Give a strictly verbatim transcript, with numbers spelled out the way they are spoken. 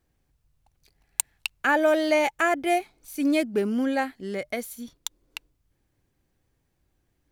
Alɔ lɛ aɖe si nye gbemu la le esi.